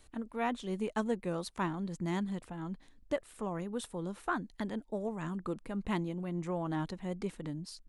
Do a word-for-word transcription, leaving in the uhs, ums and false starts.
And gradually the other girls found, as Nan had found, that Florrie was full of fun and an all-round good companion when drawn out of her diffidence.